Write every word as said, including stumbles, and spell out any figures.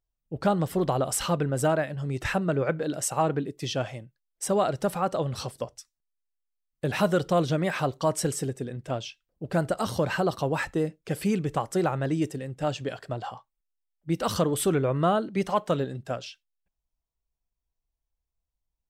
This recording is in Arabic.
وكان مفروض على أصحاب المزارع إنهم يتحملوا عبء الأسعار بالاتجاهين سواء ارتفعت أو انخفضت. الحظر طال جميع حلقات سلسلة الإنتاج، وكان تأخر حلقة واحدة كفيل بتعطيل عملية الإنتاج بأكملها. بيتأخر وصول العمال، بيتعطل الإنتاج.